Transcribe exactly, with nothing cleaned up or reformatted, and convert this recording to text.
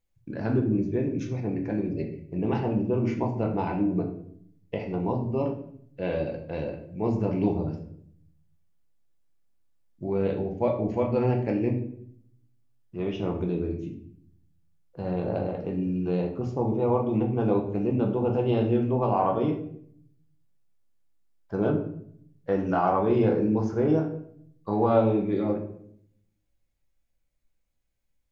الاهم بالنسبه لي يشوف احنا بنتكلم ازاي، انما احنا بالنسبه له مش مصدر معلومه، احنا مصدر آه آه مصدر لغه بس. و- وف- وفرضا انا اتكلمت. يا باشا ربنا يبارك فيك. آه القصه وما فيها برضه ان احنا لو اتكلمنا بلغه تانية غير اللغه العربيه، تمام، العربيه المصريه، هو بيقعد.